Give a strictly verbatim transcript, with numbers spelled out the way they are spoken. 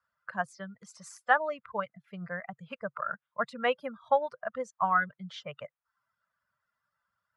custom is to steadily point a finger at the hiccuper or to make him hold up his arm and shake it.